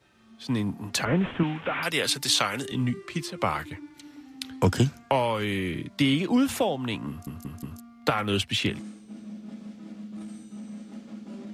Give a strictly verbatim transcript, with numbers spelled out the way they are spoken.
sådan en, en tegnestue, der har de altså designet en ny pizzabakke. Okay. Og øh, det er ikke udformningen, der er noget specielt.